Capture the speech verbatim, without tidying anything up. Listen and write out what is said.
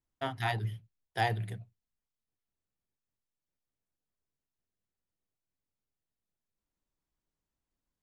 اه تعادل. تعادل كده.